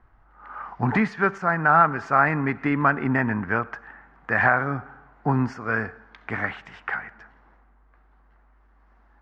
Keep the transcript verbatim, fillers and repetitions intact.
Und dies wird sein Name sein, mit dem man ihn nennen wird, der Herr, unsere Gerechtigkeit.